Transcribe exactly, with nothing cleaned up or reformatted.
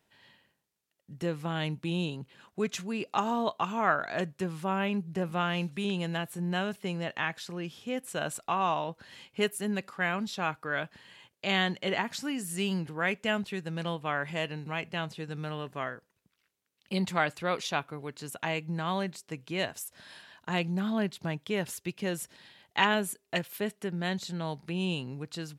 divine being, which we all are, a divine, divine being. And that's another thing that actually hits us all, hits in the crown chakra. And it actually zinged right down through the middle of our head and right down through the middle of our, into our throat chakra, which is, I acknowledge the gifts. I acknowledge my gifts because as a fifth dimensional being, which is